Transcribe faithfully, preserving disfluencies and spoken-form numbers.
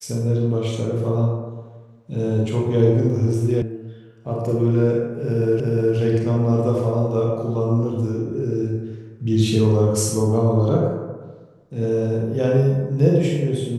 seksenlerin başları falan e, çok yaygındı, hızlı yaygın. Hatta böyle e, e, reklamlarda falan da kullanılırdı e, bir şey olarak, slogan olarak. E, Yani ne düşünüyorsun?